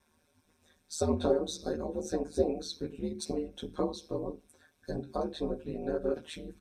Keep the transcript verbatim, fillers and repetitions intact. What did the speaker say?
Sometimes I overthink things, which leads me to postpone and ultimately never achieve